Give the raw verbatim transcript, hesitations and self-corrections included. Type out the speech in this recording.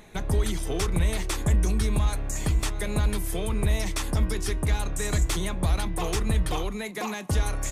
ना कोई होर ने ढूंगी मार कन्ना नू फोन ने बिच कार दे रखियां बारह बोर ने बोर ने गन्ना चार